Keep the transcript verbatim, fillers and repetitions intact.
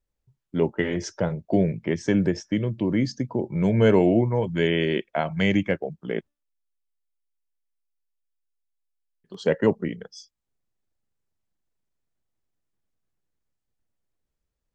lo que es Cancún, que es el destino turístico número uno de América completa. O sea, ¿qué opinas?